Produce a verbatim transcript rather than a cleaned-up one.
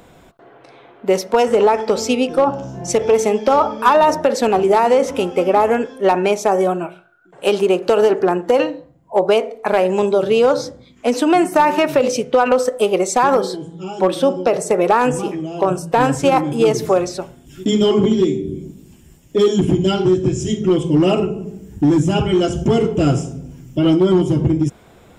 Después del acto cívico, se presentó a las personalidades que integraron la mesa de honor. El director del plantel, Obed Raimundo Ríos, en su mensaje felicitó a los egresados por su perseverancia, constancia y esfuerzo. Y no olviden, el final de este ciclo escolar les abre las puertas para nuevos aprendizajes.